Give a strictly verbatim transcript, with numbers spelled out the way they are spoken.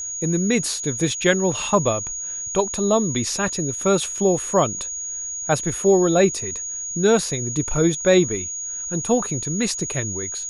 In the midst of this general hubbub, Doctor Lumbey sat in the first floor front, as before related, nursing the deposed baby, and talking to Mister Kenwigs.